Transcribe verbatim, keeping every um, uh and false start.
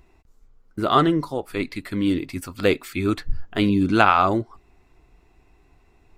The unincorporated communities of Lakefield and Ulao